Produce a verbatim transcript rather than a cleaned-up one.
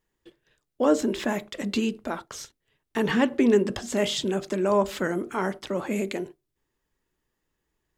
was in fact a deed box and had been in the possession of the law firm Arthur O'Hagan.